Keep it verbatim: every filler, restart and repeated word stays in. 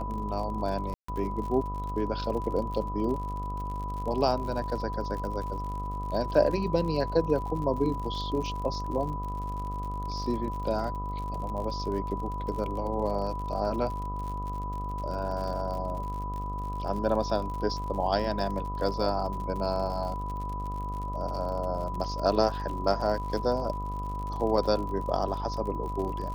إن هم يعني بيجيبوك بيدخلوك الانترفيو، والله عندنا كذا كذا كذا كذا، يعني تقريبا يكاد يكون ما بيبصوش أصلا السي في بتاعك، يعني هما بس بيجيبوك كده اللي هو تعالى آه عندنا مثلا تيست معين اعمل كذا، عندنا آه مسألة حلها كده، هو ده اللي بيبقى على حسب القبول يعني.